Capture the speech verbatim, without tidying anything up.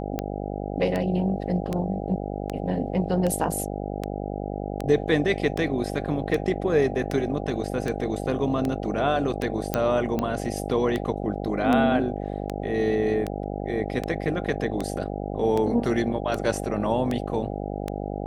ver ahí en, en tu, en, el- en donde estás. Depende de qué te gusta, como qué tipo de, de turismo te gusta hacer. ¿Te gusta algo más natural o te gusta algo más histórico, Mm, cultural? Eh, eh, ¿qué te- qué es lo que te gusta? ¿O un mm, turismo más gastronómico?